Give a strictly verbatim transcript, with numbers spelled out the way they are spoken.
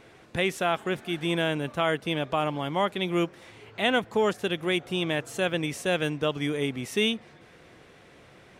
Pesach, Rivki, Dina, and the entire team at Bottom Line Marketing Group. And, of course, to the great team at seventy-seven W A B C.